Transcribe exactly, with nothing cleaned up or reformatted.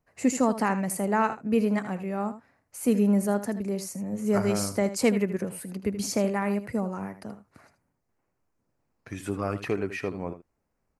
Şu şu otel mesela birini arıyor. C V'nizi atabilirsiniz ya da Aha. işte çeviri bürosu gibi bir şeyler yapıyorlardı. Bizde daha hiç öyle bir şey olmadı.